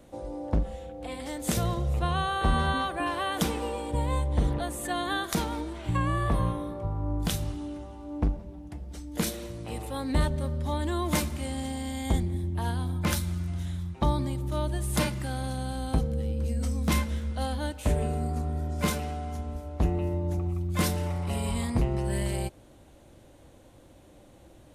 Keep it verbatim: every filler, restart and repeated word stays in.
I'm at the point of waking up, only for the sake of you, a truth in play.